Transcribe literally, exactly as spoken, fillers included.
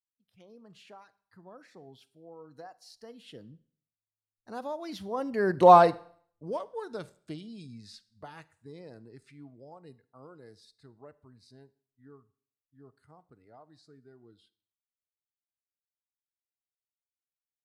He came and shot commercials for that station. And I've always wondered, like, what were the fees back then if you wanted Ernest to represent your your company? Obviously, there was